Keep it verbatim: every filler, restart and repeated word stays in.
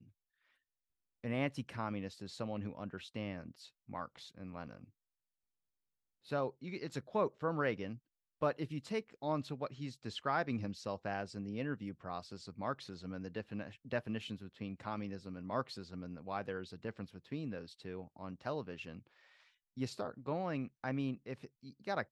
An anti-communist is someone who understands Marx and Lenin. So you, it's a quote from Reagan, but if you take on to what he's describing himself as in the interview process of Marxism and the defini- definitions between communism and Marxism and why there's a difference between those two on television, you start going, I mean, if you got to